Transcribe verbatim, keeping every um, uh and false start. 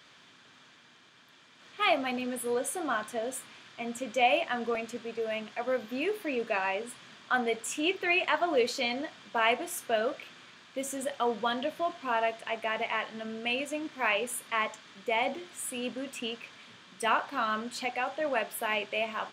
Hi, my name is Alyssa Matos, and today I'm going to be doing a review for you guys on the T three Evolution by Bespoke. This is a wonderful product. I got it at an amazing price at dead sea boutique dot com. Check out their website. They have